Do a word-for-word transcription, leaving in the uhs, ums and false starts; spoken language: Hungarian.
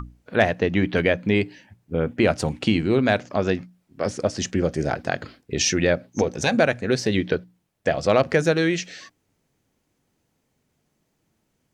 lehet egy gyűjtögetni piacon kívül, mert az egy, az, azt is privatizálták. És ugye volt az embereknél, összegyűjtötte az alapkezelő is,